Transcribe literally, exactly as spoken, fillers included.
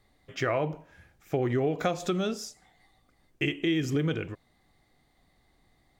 job for your customers, it is limited.